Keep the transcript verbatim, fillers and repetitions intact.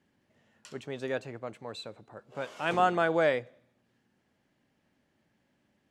which means I got to take a bunch more stuff apart. But I'm on my way.